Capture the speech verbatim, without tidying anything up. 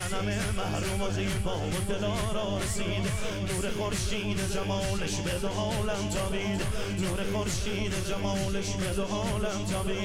همه محروم از این با مبتلا را رسید نور خورشید جمالش به دو عالم تابید نور خورشید جمالش به دو عالم تابید